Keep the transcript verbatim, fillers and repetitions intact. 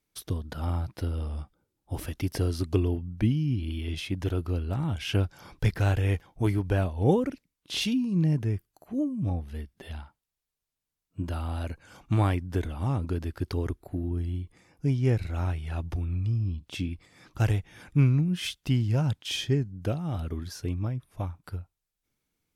Stodată, o fetiță zglobie și drăgălașă, pe care o iubea oricine de cum o vedea. Dar mai dragă decât oricui îi era ea bunicii, care nu știa ce daruri să-i mai facă.